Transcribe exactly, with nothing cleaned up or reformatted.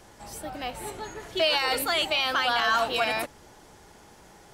Just like a nice fan, just like fan find love out here. What it's